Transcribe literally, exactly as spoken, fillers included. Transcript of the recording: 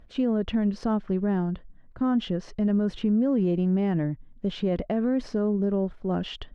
Sheila turned softly round, conscious in a most humiliating manner that she had ever so little flushed.